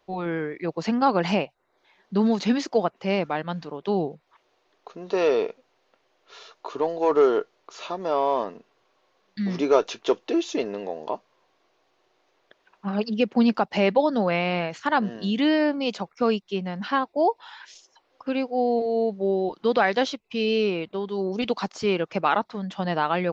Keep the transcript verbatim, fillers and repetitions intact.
보려고 생각을 해. 너무 재밌을 것 같아, 말만 들어도. 근데 그런 거를 사면 음. 우리가 직접 뜰 수 있는 건가? 아, 이게 보니까 배번호에 사람 음, 이름이 적혀 있기는 하고, 그리고 뭐, 너도 알다시피, 너도 우리도 같이 이렇게 마라톤 전에 나가려고